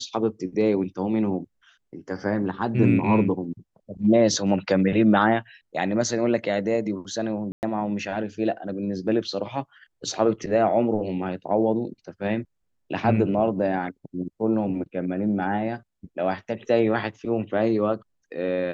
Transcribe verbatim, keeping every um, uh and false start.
اصحاب ابتدائي وانت هو منهم، انت فاهم، لحد النهارده امم. هم ناس هم مكملين معايا. يعني مثلا يقول لك اعدادي وثانوي وجامعه ومش عارف ايه، لا انا بالنسبه لي بصراحه اصحاب ابتدائي عمرهم ما هيتعوضوا، انت فاهم، لحد امم. النهارده يعني كلهم مكملين معايا. لو احتجت اي واحد فيهم في اي وقت،